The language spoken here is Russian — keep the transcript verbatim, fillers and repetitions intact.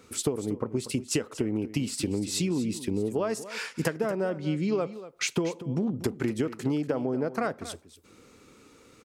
в сторону и пропустить тех, кто имеет истинную силу, истинную власть. И тогда она объявила, что Будда придет к ней домой на трапезу.